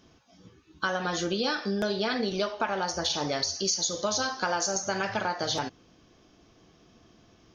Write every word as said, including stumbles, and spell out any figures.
A la majoria no hi ha ni lloc per a les deixalles i se suposa que les has d'anar carretejant.